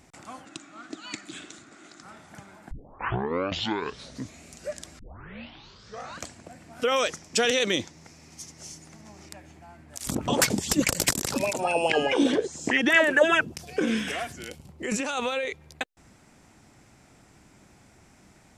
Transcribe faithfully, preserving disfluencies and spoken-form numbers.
Throw it. Try to hit me. Oh, shit. You did it. Good job, buddy.